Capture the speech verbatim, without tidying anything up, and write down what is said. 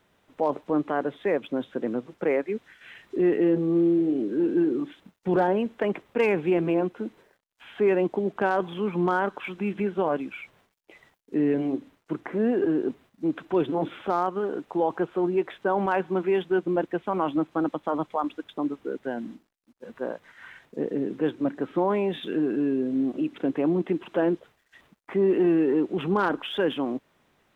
pode plantar as sebes na extrema do prédio, porém tem que previamente serem colocados os marcos divisórios, porque depois não se sabe, coloca-se ali a questão, mais uma vez, da demarcação. Nós na semana passada falámos da questão da, da, da, das demarcações e, portanto, é muito importante que os marcos sejam